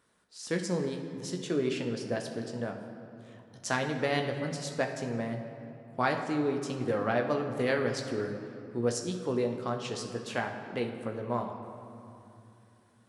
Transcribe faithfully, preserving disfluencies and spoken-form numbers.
Certainly, the situation was desperate enough. A tiny band of unsuspecting men, quietly waiting the arrival of their rescuer, who was equally unconscious of the trap laid for them all.